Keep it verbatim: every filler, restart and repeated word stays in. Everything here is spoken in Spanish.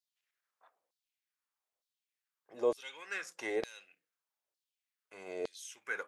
Los dragones que eran eh, súper